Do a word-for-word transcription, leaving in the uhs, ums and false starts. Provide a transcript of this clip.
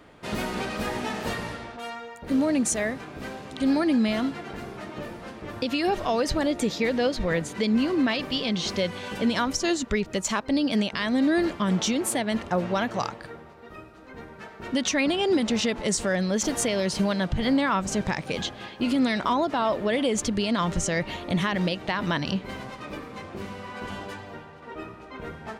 Good morning, sir. Good morning, ma'am. If you have always wanted to hear those words, then you might be interested in the officer's brief that's happening in the Island Room on June seventh at one o'clock. The training and mentorship is for enlisted sailors who want to put in their officer package. You can learn all about what it is to be an officer and how to make that money.